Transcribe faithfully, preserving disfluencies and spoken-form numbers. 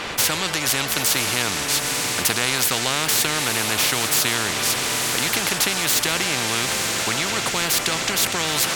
some of these infancy hymns, and today is the last sermon in this short series. But you can continue studying Luke when you request Doctor Sproul's